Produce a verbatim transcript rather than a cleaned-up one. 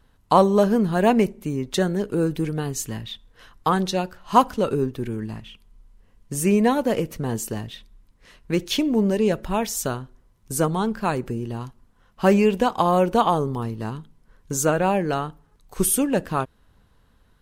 Allah'ın haram ettiği canı öldürmezler. Ancak hakla öldürürler. Zina da etmezler. Ve kim bunları yaparsa zaman kaybıyla, hayırda ağırda almayla, zararla, kusurla karşı